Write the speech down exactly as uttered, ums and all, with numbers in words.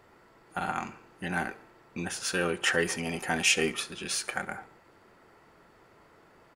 Um, you're not necessarily tracing any kind of shapes. It's just kind of